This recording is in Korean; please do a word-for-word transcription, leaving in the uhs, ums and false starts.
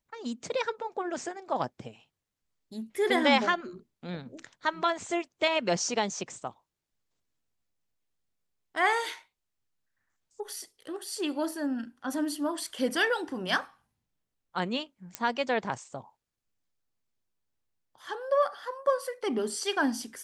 한 이틀에 한 번꼴로 쓰는 것 같아. 이틀에 근데 한 번. 한, 음, 한 번 쓸 때 몇 시간씩 써? 에? 혹시, 혹시 이것은, 아, 잠시만, 혹시 계절용품이야? 아니, 사계절 다 써. 한 번, 한 번 쓸 때 몇 시간씩